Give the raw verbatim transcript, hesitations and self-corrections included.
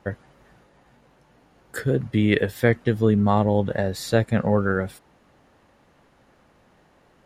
could be effectively modeled as second-order effects.